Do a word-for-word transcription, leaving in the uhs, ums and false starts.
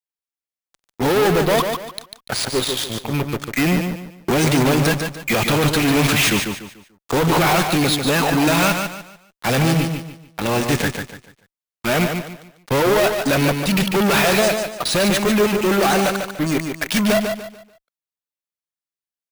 وهو بدق بس نكون متفقين، والدي ووالدك يعتبر طول اليوم في الشغل، هو بيكون حاطط المسؤولية كلها على مين؟ على والدتك، فاهم؟ فهو لما بتيجي تقول له حاجة، اصل مش كل يوم بتقول له عنك تطوير، اكيد لا،